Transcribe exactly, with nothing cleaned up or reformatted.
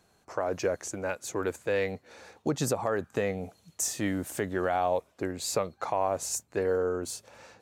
projects and that sort of thing, which is a hard thing to figure out. There's sunk costs, there's